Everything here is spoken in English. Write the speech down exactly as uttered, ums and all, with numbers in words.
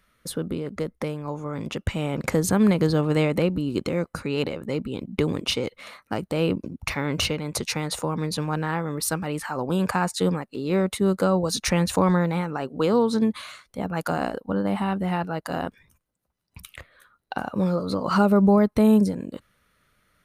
this would be a good thing over in Japan, because some niggas over there, they be, they're creative. They be doing shit. Like, they turn shit into Transformers and whatnot. I remember somebody's Halloween costume, like, a year or two ago was a Transformer, and they had, like, wheels, and they had, like, a, what do they have? They had, like, a, uh, one of those little hoverboard things, and